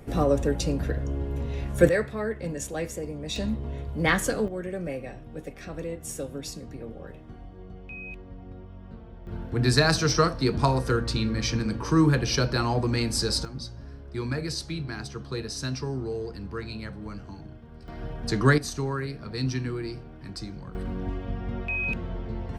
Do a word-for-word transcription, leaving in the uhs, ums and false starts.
Apollo thirteen crew. For their part in this life-saving mission, NASA awarded Omega with the coveted Silver Snoopy Award. When disaster struck the Apollo thirteen mission and the crew had to shut down all the main systems, the Omega Speedmaster played a central role in bringing everyone home. It's a great story of ingenuity and teamwork.